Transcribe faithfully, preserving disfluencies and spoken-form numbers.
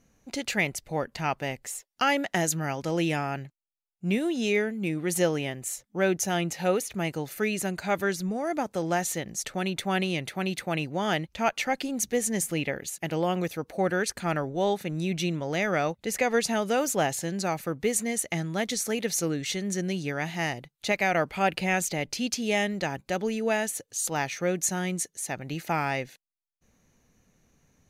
to Transport Topics. I'm Esmeralda Leon. New Year, New Resilience. Road Signs host Michael Freeze uncovers more about the lessons twenty twenty and twenty twenty-one taught trucking's business leaders, and along with reporters Connor Wolf and Eugene Malero, discovers how those lessons offer business and legislative solutions in the year ahead. Check out our podcast at ttn.ws slash roadsigns75.